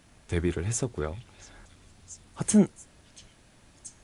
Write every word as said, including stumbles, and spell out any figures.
데뷔를 했었고요. 하여튼